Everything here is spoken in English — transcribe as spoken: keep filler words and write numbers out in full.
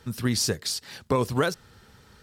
three six. Both res-